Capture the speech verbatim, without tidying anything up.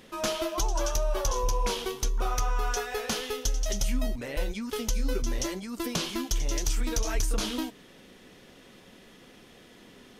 And you, man, you think you the man, you think you can treat her like some new